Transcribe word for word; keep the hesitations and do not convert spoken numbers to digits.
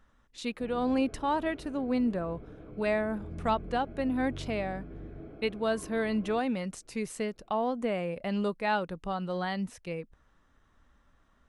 She could only totter to the window, where, propped up in her chair, it was her enjoyment to sit all day and look out upon the landscape.